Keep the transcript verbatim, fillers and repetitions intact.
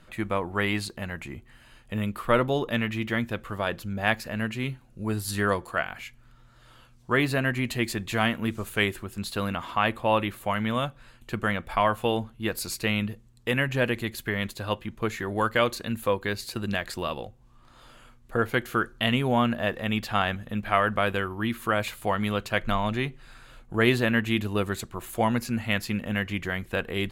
to you about Raze Energy, an incredible energy drink that provides max energy with zero crash. Raze Energy takes a giant leap of faith with instilling a high-quality formula to bring a powerful, yet sustained, energetic experience to help you push your workouts and focus to the next level. Perfect for anyone at any time, and powered by their Refresh formula technology, Raze Energy delivers a performance-enhancing energy drink that aids